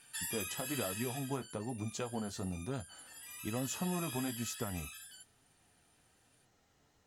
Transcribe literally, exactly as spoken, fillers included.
그때 차디 라디오 홍보했다고 문자 보냈었는데 이런 선물을 보내주시다니